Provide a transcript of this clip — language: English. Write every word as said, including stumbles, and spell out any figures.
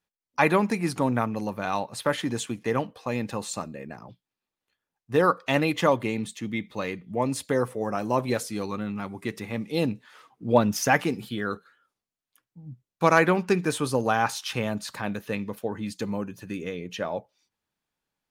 I don't think he's going down to Laval, especially this week. They don't play until Sunday now. There are N H L games to be played. One spare forward. I love Jesse Ylönen, and I will get to him in one second here. But I don't think this was a last chance kind of thing before he's demoted to the A H L.